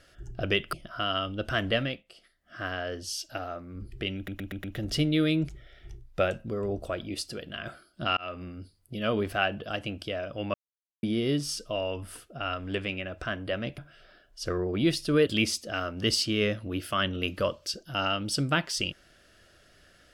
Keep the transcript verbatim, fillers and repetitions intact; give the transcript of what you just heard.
a bit. Um, the pandemic has um, been continuing, but we're all quite used to it now. Um, you know, we've had, I think, yeah, almost years of um, living in a pandemic. So we're all used to it. At least um, this year, we finally got um, some vaccine.